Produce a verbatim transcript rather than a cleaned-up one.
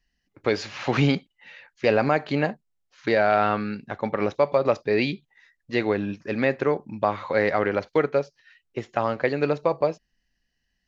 Pues fui, fui a la máquina, fui a, mm, a comprar las papas, las pedí, llegó el, el metro, bajo, eh, abrió las puertas, estaban cayendo las papas